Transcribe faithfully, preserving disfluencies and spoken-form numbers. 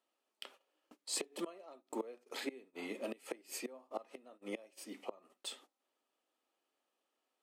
Sut mae agwedd rhieni yn effeithio ar hunaniaeth eu plant?